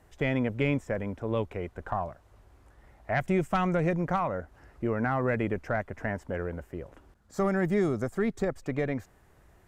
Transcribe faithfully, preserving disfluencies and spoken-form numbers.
standing of gain setting to locate the collar. After you've found the hidden collar, you are now ready to track a transmitter in the field. So in review, the three tips to getting